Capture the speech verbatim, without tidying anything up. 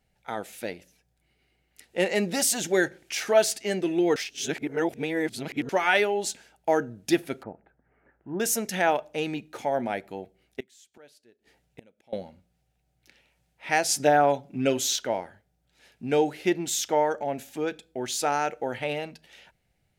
our faith. And, and this is where trust in the Lord, trials are difficult. Listen to how Amy Carmichael expressed it in a poem. Hast thou no scar, no hidden scar on foot or side or hand?